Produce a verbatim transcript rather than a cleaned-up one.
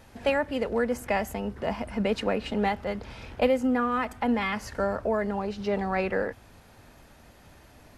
Therapy that we're discussing, the habituation method, it is not a masker or a noise generator.